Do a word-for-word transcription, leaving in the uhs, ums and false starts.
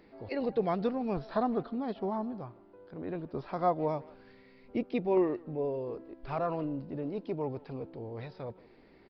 이런 것도 만들어 놓으면 사람들 겁나게 좋아합니다. 그럼 이런 것도 사가고 이끼볼 뭐 달아놓은 이런 이끼볼 같은 것도 해서